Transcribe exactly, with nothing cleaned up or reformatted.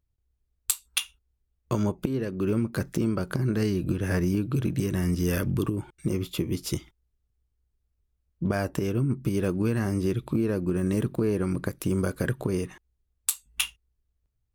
Omupiira guri omu katimba kandi ahaiguru hariyo eiguru ry'erangi ya buru n'ebicu bikye. Bateera omupiira gw'erangi erikwiragura n'erikwera omu katimba karikwera.